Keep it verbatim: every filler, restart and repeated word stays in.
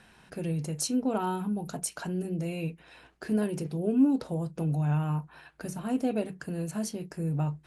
그를 이제 친구랑 한번 같이 갔는데 그날 이제 너무 더웠던 거야. 그래서 하이델베르크는 사실 그 막